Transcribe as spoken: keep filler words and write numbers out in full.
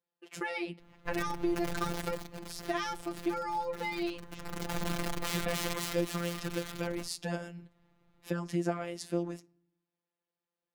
trade, and I'll be the comfort and staff of your old age. The professor was trying to look very stern, felt his eyes fill with